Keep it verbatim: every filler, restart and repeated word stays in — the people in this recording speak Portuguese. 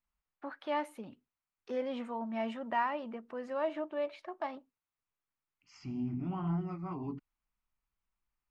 Porque assim, eles vão me ajudar e depois eu ajudo eles também. Sim, uma mão lava a outra.